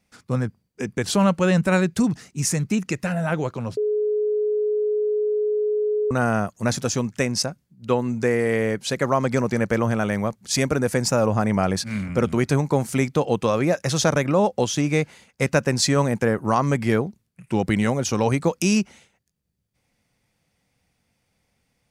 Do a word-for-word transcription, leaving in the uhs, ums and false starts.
donde la persona puede entrar al tub y sentir que está en el agua con los... Una, una situación tensa donde sé que Ron McGill no tiene pelos en la lengua, siempre en defensa de los animales, mm. pero tuviste un conflicto o todavía eso se arregló o sigue esta tensión entre Ron McGill, tu opinión, el zoológico, y